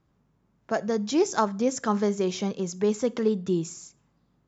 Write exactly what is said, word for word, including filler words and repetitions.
But the gist of this conversation is basically this.